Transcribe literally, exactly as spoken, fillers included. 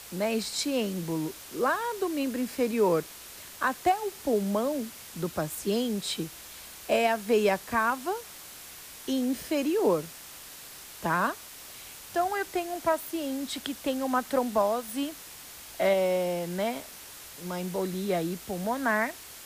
né, este êmbolo lá do membro inferior até o pulmão do paciente é a veia cava inferior, tá? Então, eu tenho um paciente que tem uma trombose, é, né, uma embolia aí pulmonar,